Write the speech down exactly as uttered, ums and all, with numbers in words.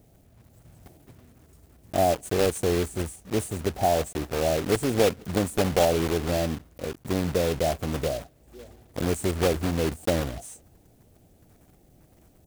Alright, so let's say this is this is the Power Sweeper, right? This is what Vince Lombardi would run at Green Bay back in the day. Yeah. And this is what he made famous.